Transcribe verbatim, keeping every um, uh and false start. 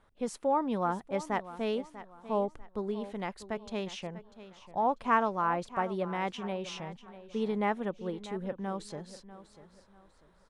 His formula is that faith, hope, belief, and expectation, all catalyzed by the imagination, lead inevitably to hypnosis.